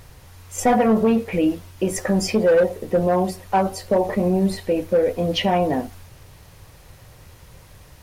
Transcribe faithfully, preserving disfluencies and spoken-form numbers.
Southern Weekly is considered the most outspoken newspaper in China.